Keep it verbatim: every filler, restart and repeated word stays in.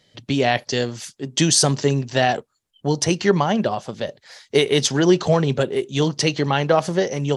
be active, do something that will take your mind off of it. it it's really corny, but it, you'll take your mind off of it and you'll